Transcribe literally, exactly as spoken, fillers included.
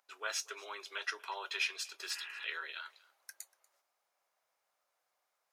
West Des Moines Metropolitan Statistical Area.